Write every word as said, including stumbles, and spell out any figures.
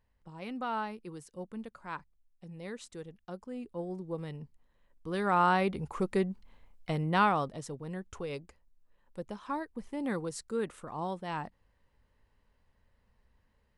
By and by it was opened a crack, and there stood an ugly old woman, blear-eyed and crooked, and gnarled as a winter twig. But the heart within her was good for all that.